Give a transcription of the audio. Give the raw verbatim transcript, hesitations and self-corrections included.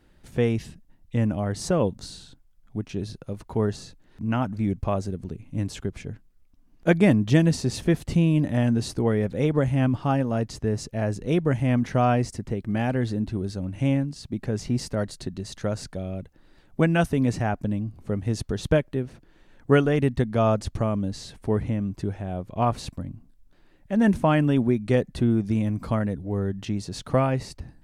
faith in ourselves, which is, of course, not viewed positively in Scripture. Again, Genesis fifteen and the story of Abraham highlights this as Abraham tries to take matters into his own hands because he starts to distrust God when nothing is happening from his perspective related to God's promise for him to have offspring. And then finally we get to the incarnate Word, Jesus Christ,